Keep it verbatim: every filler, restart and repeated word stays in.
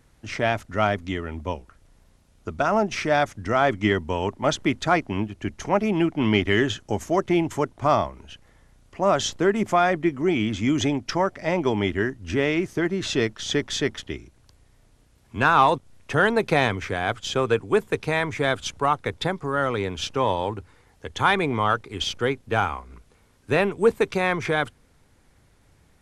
shaft drive gear and bolt. The balance shaft drive gear bolt must be tightened to twenty newton meters or fourteen foot-pounds, plus thirty-five degrees using torque angle meter J thirty-six six sixty. Now, turn the camshaft so that with the camshaft sprocket temporarily installed, the timing mark is straight down. Then, with the camshaft